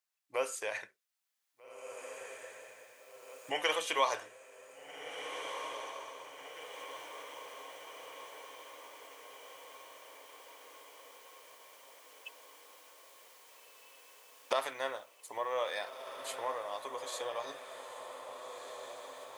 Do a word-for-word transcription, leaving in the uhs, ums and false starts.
بس يعني ممكن اخش لوحدي. تعرف ان انا في مره، يعني مش في مره، انا على طول بخش سينما لوحدي.